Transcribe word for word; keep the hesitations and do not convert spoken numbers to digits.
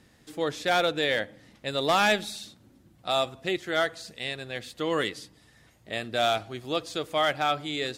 foreshadowed there in the lives of the patriarchs and in their stories. And uh, we've looked so far at how he has